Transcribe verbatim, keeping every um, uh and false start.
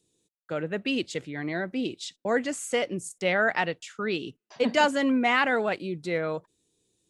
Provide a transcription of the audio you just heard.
go to the beach if you're near a beach, or just sit and stare at a tree. It doesn't matter what you do.